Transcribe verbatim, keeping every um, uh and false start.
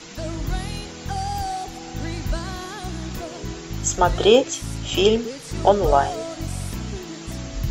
смотреть фильм онлайн